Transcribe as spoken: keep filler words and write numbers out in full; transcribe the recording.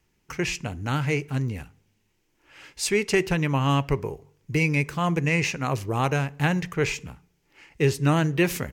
Krishna nahe anya. Sri Chaitanya Mahaprabhu, being a combination of Radha and Krishna, is non-different